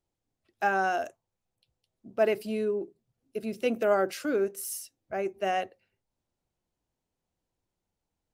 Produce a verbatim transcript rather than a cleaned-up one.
uh, but if you if you think there are truths, right, that